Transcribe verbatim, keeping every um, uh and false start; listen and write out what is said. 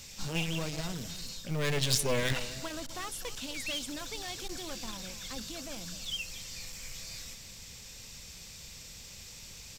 Why not? And Raina just there. Well, if that's the case, there's nothing I can do about it. I give in.